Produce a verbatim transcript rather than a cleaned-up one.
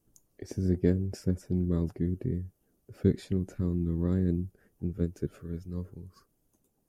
It is again set in Malgudi, the fictional town Narayan invented for his novels.